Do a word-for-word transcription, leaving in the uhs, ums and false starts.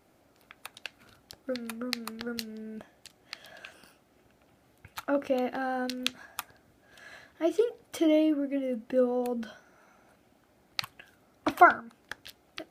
Vroom, vroom, vroom. Okay, um, I think today we're gonna build a farm.